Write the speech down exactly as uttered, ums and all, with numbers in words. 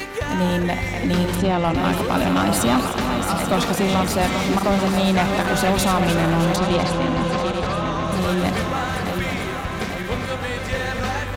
niin, niin siellä on aika paljon naisia. Koska silloin se, mä koen sen niin, että kun se osaaminen on se viestintä, niin